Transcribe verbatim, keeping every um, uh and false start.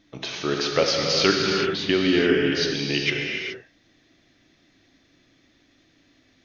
and for expressing certain peculiarities in nature.